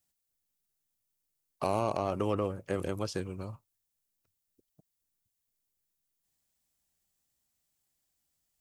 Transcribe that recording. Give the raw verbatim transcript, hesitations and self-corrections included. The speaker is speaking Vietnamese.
ờ ờ đúng rồi, đúng rồi, em em có xem phim đó.